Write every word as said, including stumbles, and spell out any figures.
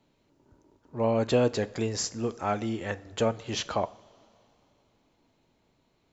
Roger Jenkins Lut Ali and John Hitchcock